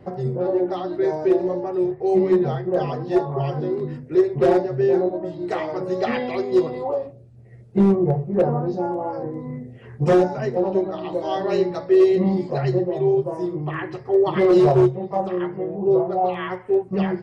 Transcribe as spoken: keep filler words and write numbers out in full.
Ipole kakre pin mambanu owe langka ye kwanu lengka ya be bika mati gata nyim inga kira masavari Dasai kau kafarai kabeni kai biru simpan cakawani itu tak buruk tak